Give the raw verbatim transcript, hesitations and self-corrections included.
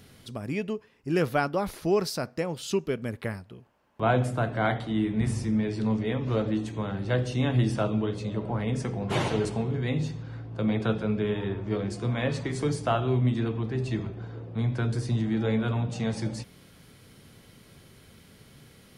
marido e levado à força até o supermercado. Vale destacar que nesse mês de novembro a vítima já tinha registrado um boletim de ocorrência contra o seu ex-convivente, também tratando de violência doméstica, e solicitado medida protetiva. No entanto, esse indivíduo ainda não tinha sido